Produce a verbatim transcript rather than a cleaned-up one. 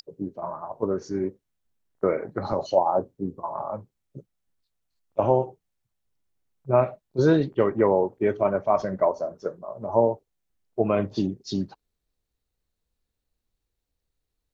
的地方啊，或者是对就很滑的地方啊。然后那不是有有别团的发生高山症嘛，然后我们几几